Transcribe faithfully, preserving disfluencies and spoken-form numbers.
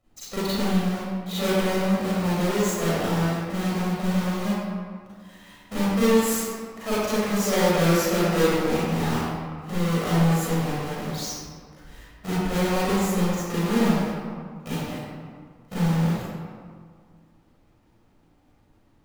between children and mothers that are non-alcoholic. And please help to console those who are hurting right now, who are missing their mothers. And pray all these things to you. Amen.